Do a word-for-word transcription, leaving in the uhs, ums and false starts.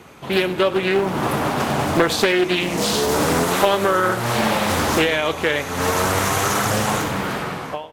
B M W, Mercedes, Hummer. Yeah, okay.